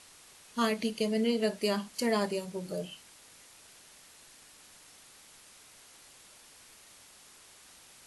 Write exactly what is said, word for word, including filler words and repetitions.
हाँ ठीक है, मैंने रख दिया, चढ़ा दिया कुकर।